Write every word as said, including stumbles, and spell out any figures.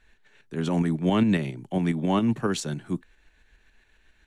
There's only one name, only one person who